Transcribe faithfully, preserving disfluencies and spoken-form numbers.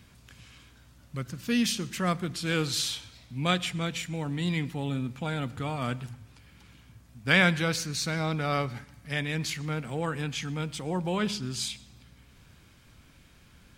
But the Feast of Trumpets is much, much more meaningful in the plan of God than just the sound of an instrument or instruments or voices.